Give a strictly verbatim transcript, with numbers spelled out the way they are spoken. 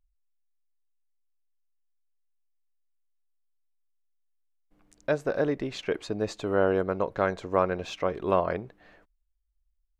As the L E D strips in this terrarium are not going to run in a straight line,